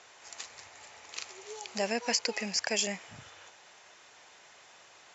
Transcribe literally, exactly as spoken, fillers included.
давай поступим скажи